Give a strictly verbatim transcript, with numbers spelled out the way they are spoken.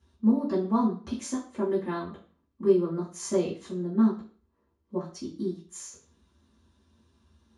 More than one picks up from the ground, we will not say from the mud, what he eats.